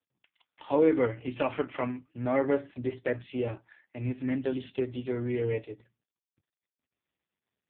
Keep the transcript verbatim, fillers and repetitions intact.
However, he suffered from nervous dyspepsia and his mental state deteriorated.